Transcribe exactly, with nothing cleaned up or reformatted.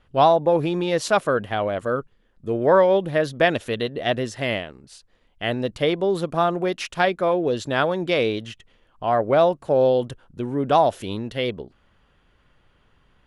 While Bohemia suffered, however, the world has benefited at his hands, and the tables upon which Tycho was now engaged are well called the Rudolphine Table.